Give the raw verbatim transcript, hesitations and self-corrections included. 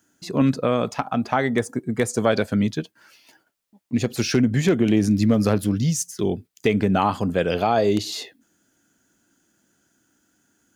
und äh, ta- an Tagegäste weitervermietet. Und ich habe so schöne Bücher gelesen, die man so halt so liest, so Denke nach und werde reich.